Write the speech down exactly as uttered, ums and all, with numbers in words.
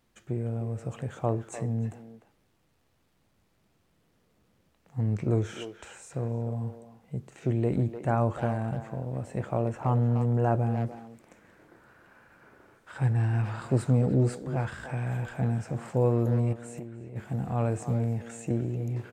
spüren, die so ein bisschen kalt sind. Und Lust, so in die Fülle eintauchen, von was ich alles habe im Leben. Können einfach aus mir ausbrechen, können so voll mich sein, können alles mich sein.